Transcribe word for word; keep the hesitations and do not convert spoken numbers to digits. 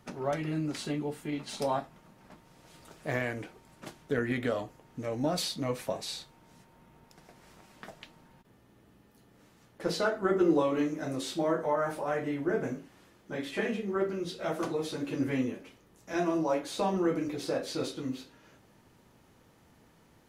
right in the single feed slot, and there you go. No muss, no fuss. Cassette ribbon loading and the smart R F I D ribbon makes changing ribbons effortless and convenient. And unlike some ribbon cassette systems,